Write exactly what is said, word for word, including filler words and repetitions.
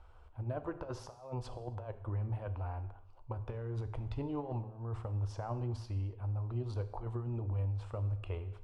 And never does silence hold that grim headland, but there is a continual murmur from the sounding sea and the leaves that quiver in the winds from the cave.